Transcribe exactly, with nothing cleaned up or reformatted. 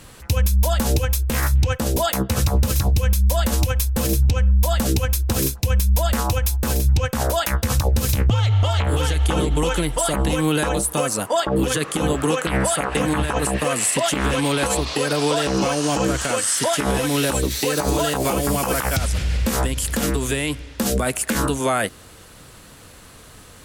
Hoje aqui no Brooklyn só tem mulher gostosa. Hoje aqui no Brooklyn só tem mulher gostosa. Se tiver mulher solteira, vou levar uma pra casa. Se tiver mulher solteira, vou levar uma pra casa. Vem que quando vem, vai que quando vai.